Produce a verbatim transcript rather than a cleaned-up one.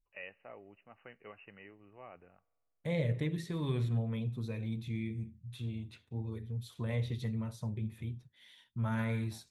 Essa última foi, eu achei meio zoada. É, teve seus momentos ali de, de tipo, uns flashes de animação bem feito, mas